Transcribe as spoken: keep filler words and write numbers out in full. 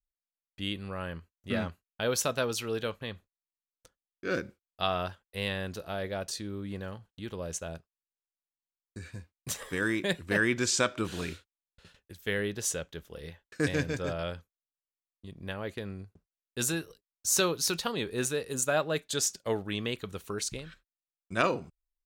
Beat and Rhyme. Yeah. Mm. I always thought that was a really dope name. Good. Uh, and I got to, you know, utilize that. very, very deceptively. Very deceptively. And uh, now I can... Is it... So, so tell me, is it is that like just a remake of the first game? No.